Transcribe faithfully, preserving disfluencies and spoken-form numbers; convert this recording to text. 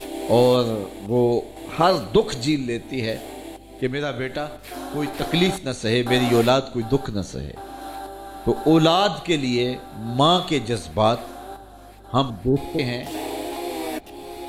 और वो हर दुख झील लेती है कि मेरा बेटा कोई तकलीफ़ न सहे, मेरी औलाद कोई दुख न सहे। तो औलाद के लिए माँ के जज्बात हम देखते हैं